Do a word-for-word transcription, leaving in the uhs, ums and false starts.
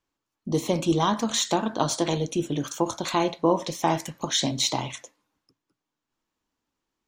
De ventilator start als de relatieve luchtvochtigheid boven de vijftig procent stijgt.